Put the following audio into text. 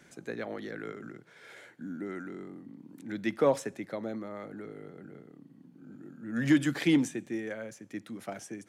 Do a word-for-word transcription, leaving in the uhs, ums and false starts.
C'est-à-dire, il y a le, le, le, le, le décor, c'était quand même euh, le, le, le lieu du crime, c'était, euh, c'était tout. Enfin, c'est,